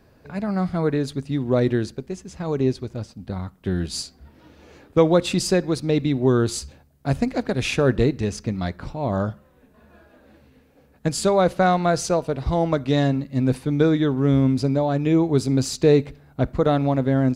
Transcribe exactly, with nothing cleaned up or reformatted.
I don't know how it is with you writers, but this is how it is with us doctors. Though what she said was maybe worse. I think I've got a Sade disc in my car. And so I found myself at home again in the familiar rooms, and though I knew it was a mistake, I put on one of Erin's